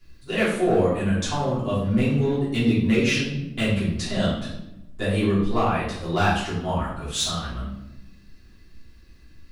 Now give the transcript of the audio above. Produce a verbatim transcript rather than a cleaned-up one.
Therefore, in a tone of mingled indignation and contempt, then he replied to the last remark of Simon.